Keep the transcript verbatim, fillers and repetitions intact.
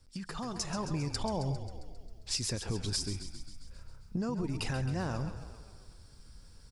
You can't help me at all, she said hopelessly. Nobody can now.